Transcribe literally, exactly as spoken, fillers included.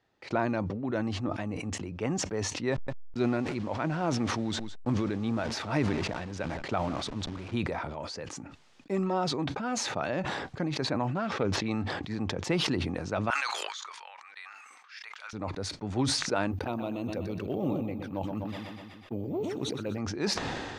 Kleiner Bruder nicht nur eine Intelligenzbestie, sondern eben auch ein Hasenfuß und würde niemals freiwillig eine seiner Klauen aus unserem Gehege heraussetzen. In Maß und Paßfall kann ich das ja noch nachvollziehen. Die sind tatsächlich in der Savanne groß geworden. Denen steckt also noch das Bewusstsein permanenter Bedrohung in den Knochen. Rufus allerdings ist,